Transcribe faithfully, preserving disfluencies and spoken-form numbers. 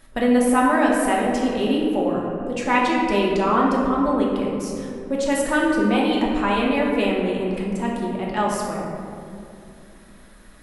But in the summer of seventeen eighty-four, the tragic day dawned upon the Lincolns, which has come to many a pioneer family in Kentucky and elsewhere.